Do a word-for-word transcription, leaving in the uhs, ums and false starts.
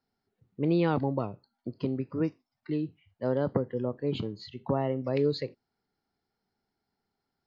Many are mobile and can be quickly deployed to locations requiring biosecurity.